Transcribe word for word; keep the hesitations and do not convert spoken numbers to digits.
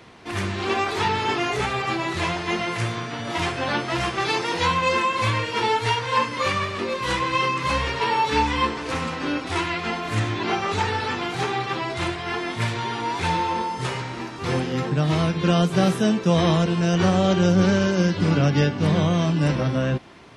Drag, brazda să-ntoarnă la alătura de Doamne, la la